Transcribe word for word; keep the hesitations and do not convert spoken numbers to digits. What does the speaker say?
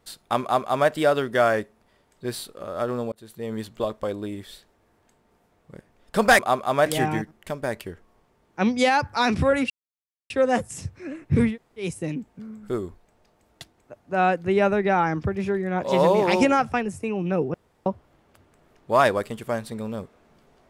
I'm I'm I'm at the other guy. This uh, I don't know what his name is. Blocked by leaves. Wait. Come back. I'm I'm at yeah. here, dude. Come back here. I'm yep. Yeah, I'm pretty sure that's who you're chasing. Who? The the other guy. I'm pretty sure you're not chasing oh. me. I cannot find a single note. What the hell? Why? Why can't you find a single note?